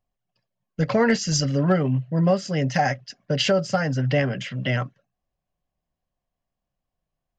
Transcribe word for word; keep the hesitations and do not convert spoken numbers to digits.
The cornices of the room were mostly intact, but showed signs of damage from damp.